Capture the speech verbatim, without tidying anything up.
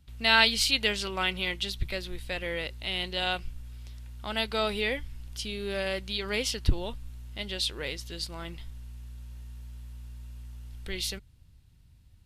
Now you see there's a line here just because we feathered it, and uh, I want to go here to uh, the eraser tool and just erase this line. Pretty simple.